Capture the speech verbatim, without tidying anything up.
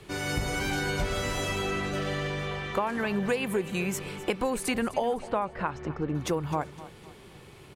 Garnering rave reviews, it boasted an all-star cast including Joan Hart,